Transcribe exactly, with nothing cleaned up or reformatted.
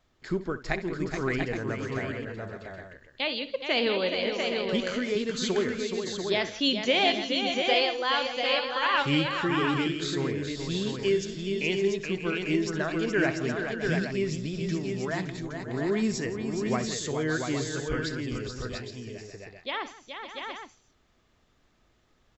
Cooper technically created another character. Yeah, you could say who it is. He created Sawyer. Yes, he did. He did. Say it loud, say it proud. He created Sawyer. He is, Anthony Cooper is not indirectly, he is the direct reason why Sawyer is the person he is today. Yes, yes, yes.